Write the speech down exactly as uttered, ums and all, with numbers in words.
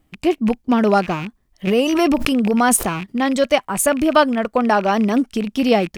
Ticket book ಮಾಡೋವಾಗ railway booking ಗುಮಾಸ್ತ ನನ್ ಜೊತೆ ಅಸಭ್ಯವಾಗ್ ನಡ್ಕೊಂಡಾಗ ನಂಗ್ ಕಿರ್ಕಿರಿ ಆಯ್ತು.